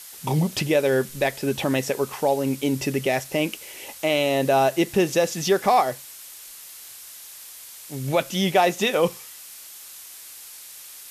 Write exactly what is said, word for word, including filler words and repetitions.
group together, back to the termites that were crawling into the gas tank, and uh, it possesses your car. What do you guys do?